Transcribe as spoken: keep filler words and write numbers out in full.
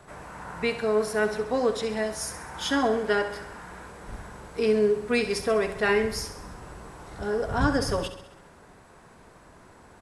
because anthropology has shown that in prehistoric times uh, other social